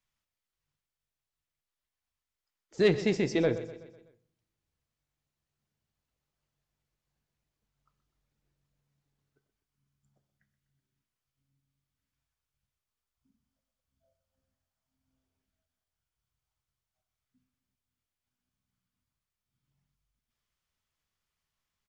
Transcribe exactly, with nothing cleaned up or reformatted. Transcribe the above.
Sí, sí, sí, sí, la vi.